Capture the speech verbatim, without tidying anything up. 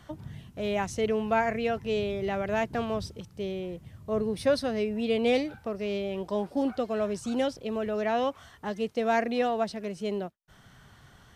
eh, hacer un barrio que la verdad estamos este, orgullosos de vivir en él, porque en conjunto con los vecinos hemos logrado a que este barrio vaya creciendo.